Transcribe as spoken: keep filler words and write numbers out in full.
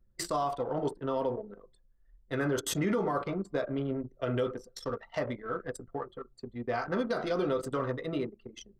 soft or almost inaudible note. And then there's tenuto markings that mean a note that's sort of heavier. It's important to, to do that. And then we've got the other notes that don't have any indication.